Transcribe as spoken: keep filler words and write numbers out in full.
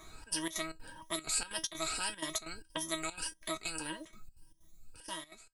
is written on the summit of a high mountain of the north of England. five.